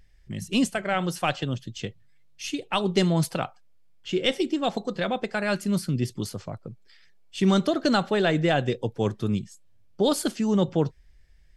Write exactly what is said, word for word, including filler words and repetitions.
Instagram îți face nu știu ce. Și au demonstrat. Și efectiv au făcut treaba pe care alții nu sunt dispuși să facă. Și mă întorc înapoi la ideea de oportunist. Poți să fii un oportunist